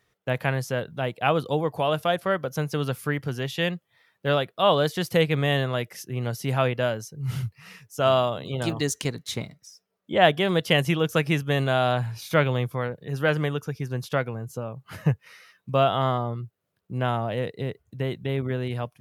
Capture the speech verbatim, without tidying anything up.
that kind of said like I was overqualified for it, but since it was a free position, they're like, oh, let's just take him in and like, you know, see how he does. So, you know, give this kid a chance. Yeah, give him a chance. He looks like he's been uh, struggling for his resume. Looks like he's been struggling. So, but um, no, it, it they they really helped